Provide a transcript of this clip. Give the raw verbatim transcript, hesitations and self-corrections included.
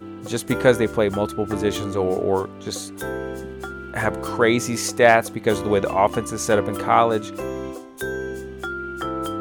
just because they play multiple positions or, or just have crazy stats because of the way the offense is set up in college,